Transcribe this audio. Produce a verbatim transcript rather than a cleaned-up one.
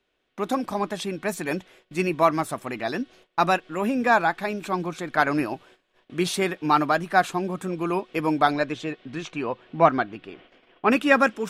প্রথম ক্ষমতাসীন প্রেসিডেন্ট যিনি বর্মা সফরে গেলেন। আবার রোহিঙ্গা রাখাইন সংঘর্ষের কারণেও বিশ্বের মানবাধিকার সংগঠনগুলো এবং বাংলাদেশের দৃষ্টিও বর্মার দিকে। অনেকেই আবার প্রশ্ন